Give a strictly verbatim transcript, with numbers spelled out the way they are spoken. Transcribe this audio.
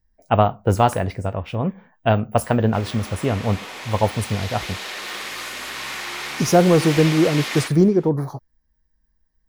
Aber das war es ehrlich gesagt auch schon. Ähm, was kann mir denn alles Schlimmes passieren und worauf muss man eigentlich achten? Ich sage mal so, wenn du eigentlich, desto weniger dort